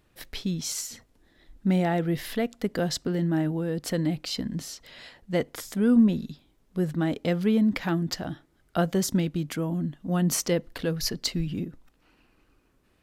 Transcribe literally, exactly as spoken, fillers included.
peace. May I reflect the gospel in my words and actions, that through me, with my every encounter, others may be drawn one step closer to you.